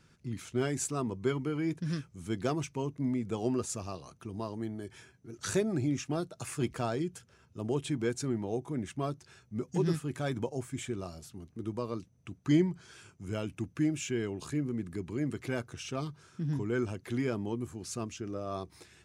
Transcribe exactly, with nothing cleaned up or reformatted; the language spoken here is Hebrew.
לפני האסלאם, הברברית, mm-hmm. וגם השפעות מדרום לסהרה. כלומר, מין... לכן היא נשמעת אפריקאית, למרות שהיא בעצם ממרוקו, היא נשמעת מאוד mm-hmm. אפריקאית באופי שלה. זאת אומרת, מדובר על טופים, ועל טופים שהולכים ומתגברים, וכלי הקשה, mm-hmm. כולל הכלי המאוד מפורסם של